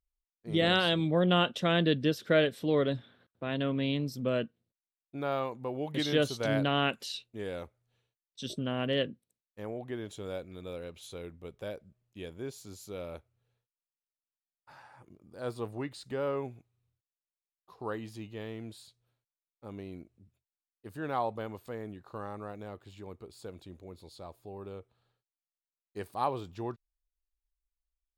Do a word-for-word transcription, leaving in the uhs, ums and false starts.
Yeah, and we're not trying to discredit Florida by no means, but no, but we'll get it's into just that. Not, yeah, just not it. And we'll get into that in another episode. But that, yeah, this is uh, as of weeks go, crazy games. I mean, if you're an Alabama fan, you're crying right now because you only put seventeen points on South Florida. If I was a Georgia